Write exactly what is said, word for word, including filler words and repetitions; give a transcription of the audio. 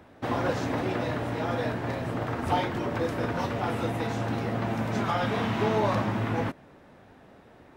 Fără și evidențiare pe site-uri peste tot ca să se știe. Și mai avem două